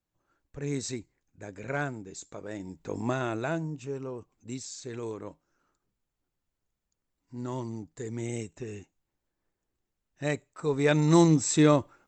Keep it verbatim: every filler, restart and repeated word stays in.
presi da grande spavento, ma l'angelo disse loro: non temete, ecco vi annunzio